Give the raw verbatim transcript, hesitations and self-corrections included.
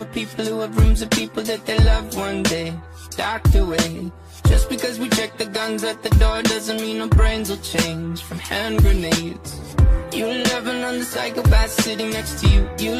People who have dreams of people that they love one day docked away. Just because we check the guns at the door doesn't mean our brains will change from hand grenades. You loving on the psychopath sitting next to you. You